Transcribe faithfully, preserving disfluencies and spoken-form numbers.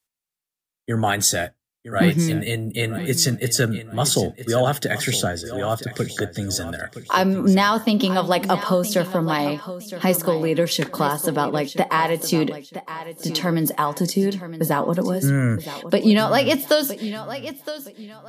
your mindset, right? Mm-hmm. In, in, in, right. It's an, it's a in, muscle. It's, it's we all have to exercise it. We all have to put good things in there. I'm now thinking of like a poster from my high school leadership class about like the attitude determines altitude. Is that what it was? Mm. But you know, like it's those, you know, like it's those, you know, like